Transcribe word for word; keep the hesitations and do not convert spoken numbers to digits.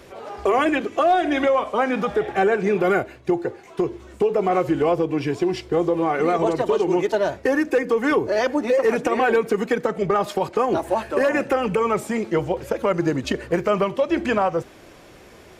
Anne, Anne, meu, Anne do tempo. Ela é linda, né? Teu, to, toda maravilhosa do G C, um escândalo. Eu erro o nome de todo mundo. Bonita, né? Ele tem, tu viu? É bonita. Ele tá malhando, você viu que ele tá com o braço fortão? Tá fortão. Ele tá andando assim, eu vou. Será que vai me demitir? Ele tá andando todo empinado assim.